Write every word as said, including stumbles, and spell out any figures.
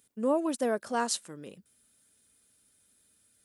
nor was there a class for me.